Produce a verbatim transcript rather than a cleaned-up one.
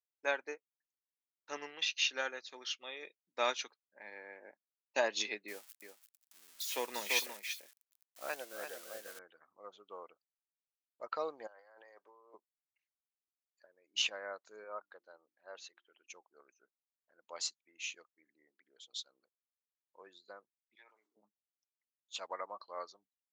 Lerde tanınmış kişilerle çalışmayı daha çok, eee, tercih ediyor diyor. Sorun o işte. Sorun o işte. Aynen öyle, aynen, aynen öyle. Orası doğru. Bakalım ya, yani bu yani iş hayatı hakikaten her sektörde çok yorucu. Yani basit bir iş yok bildiğin biliyorsun sen de. O yüzden Biliyorum, biliyorum. çabalamak lazım.